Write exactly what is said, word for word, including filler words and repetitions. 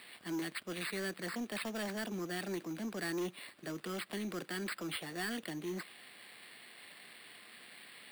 amb l'exposició de tres-centes obres d'art modern i contemporani d'autors tan importants com Chagall, Kandinsky,